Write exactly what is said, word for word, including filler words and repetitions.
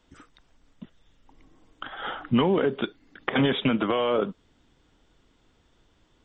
Ну, это, конечно, два